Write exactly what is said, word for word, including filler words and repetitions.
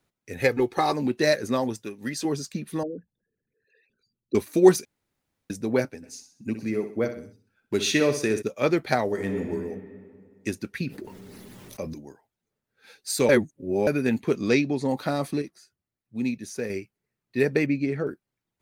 and have no problem with that as long as the resources keep flowing. The force is the weapons, nuclear weapons. But Shell says the other power in the world is the people of the world. So rather than put labels on conflicts, we need to say, did that baby get hurt?